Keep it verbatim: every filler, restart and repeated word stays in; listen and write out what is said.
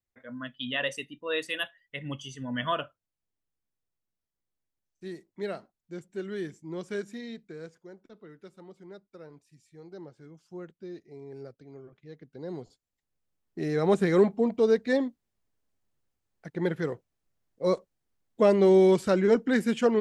maquillar ese tipo de escenas es muchísimo mejor. Sí, mira, desde Luis, no sé si te das cuenta, pero ahorita estamos en una transición demasiado fuerte en la tecnología que tenemos. Y vamos a llegar a un punto de que, ¿a qué me refiero? O, cuando salió el PlayStation